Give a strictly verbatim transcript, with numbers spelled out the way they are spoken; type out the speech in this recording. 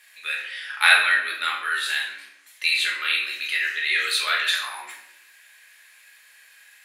But I learned with numbers, and these are mainly beginner videos, so I just call them